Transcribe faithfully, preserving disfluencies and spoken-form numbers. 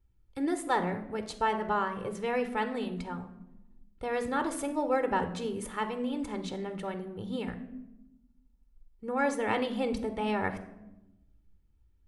In this letter, which, by the by, is very friendly in tone, there is not a single word about G's having the intention of joining me here. Nor is there any hint that they are